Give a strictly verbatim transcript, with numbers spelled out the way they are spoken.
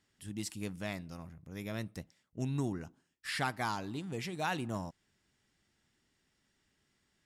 sui dischi che vendono, cioè praticamente un nulla. Sciacalli, invece Gali no.